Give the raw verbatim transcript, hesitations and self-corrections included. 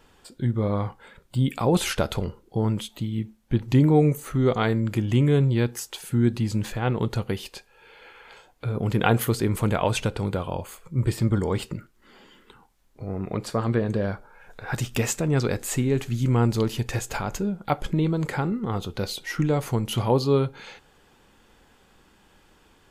über die Ausstattung und die Bedingungen für ein Gelingen jetzt für diesen Fernunterricht äh, und den Einfluss eben von der Ausstattung darauf ein bisschen beleuchten. Um, und zwar haben wir in der, hatte ich gestern ja so erzählt, wie man solche Testate abnehmen kann, also dass Schüler von zu Hause